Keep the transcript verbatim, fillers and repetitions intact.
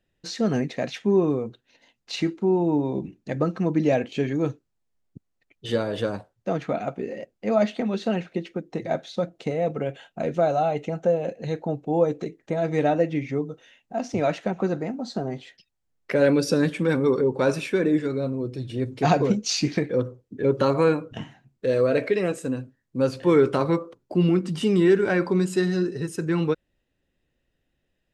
Emocionante, cara. Tipo, tipo, é banco imobiliário, tu já jogou? Já, já. Então, tipo, a- eu acho que é emocionante, porque, tipo, te- a pessoa quebra, aí vai lá e tenta recompor, aí tem, tem uma virada de jogo. Assim, eu acho que é uma coisa bem emocionante. Cara, é emocionante mesmo. Eu, eu quase chorei jogando no outro dia, porque, Ah, pô, mentira. eu, eu tava. É, eu era criança, né? Mas, pô, eu tava com muito dinheiro, aí eu comecei a re- receber um